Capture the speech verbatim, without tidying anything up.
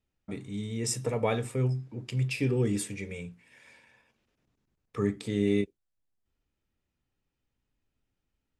E esse trabalho foi o, o que me tirou isso de mim. Porque